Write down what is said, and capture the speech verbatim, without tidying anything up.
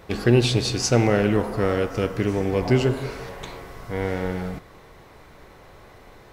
Конечности самая легкая – это перелом лодыжек.